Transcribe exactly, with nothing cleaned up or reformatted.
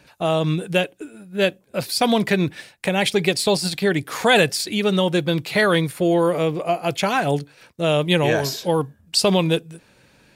um, that that someone can can actually get Social Security credits even though they've been caring for a, a child, uh, you know, yes. or, or someone that